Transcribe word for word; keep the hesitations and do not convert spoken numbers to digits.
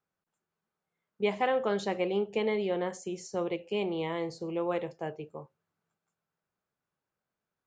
Viajaron con Jacqueline Kennedy Onassis sobre Kenia en su globo aerostático.